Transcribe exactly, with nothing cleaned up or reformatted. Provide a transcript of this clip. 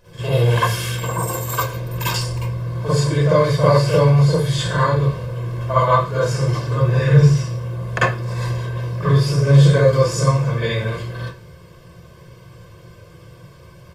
é, possibilitar um espaço tão sofisticado ao lado dessas bandeiras para os estudantes de graduação também, né?